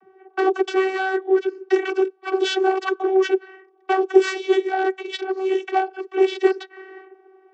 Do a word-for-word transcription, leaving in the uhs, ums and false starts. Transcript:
Elke twee jaar wordt een derde van de Senaat gekozen. Elke vier jaar kiest Amerika een president.